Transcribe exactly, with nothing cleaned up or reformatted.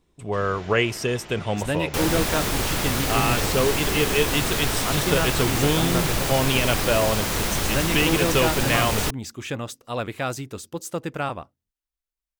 were racist and homophobic. Uh, so it, it, it, it's, it's just a, it's a wound on the N F L and it's, it's, it's big and it's open now. Osobní zkušenost, ale vychází to z podstaty práva.